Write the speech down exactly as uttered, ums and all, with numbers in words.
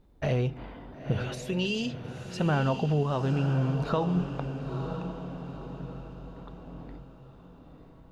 Ê, suy nghĩ xem là nó có phù hợp với mình không.